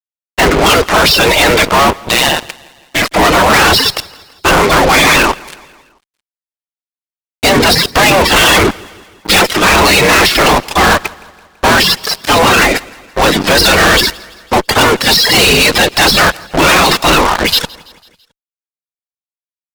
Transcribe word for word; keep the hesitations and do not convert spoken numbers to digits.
and one person in the group did before the rest found their way out. In the springtime, Death Valley National Park bursts to life with visitors who come to see the desert wildflowers.